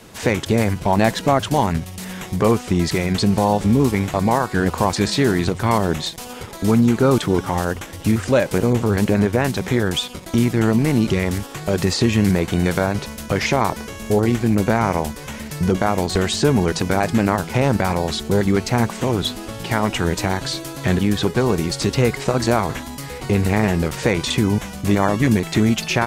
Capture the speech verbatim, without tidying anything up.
Fate game on Xbox One. Both these games involve moving a marker across a series of cards. When you go to a card, you flip it over and an event appears, either a minigame, a decision-making event, a shop, or even a battle. The battles are similar to Batman Arkham battles where you attack foes, counter-attacks, and use abilities to take thugs out. In Hand of Fate two, the argument to each chapter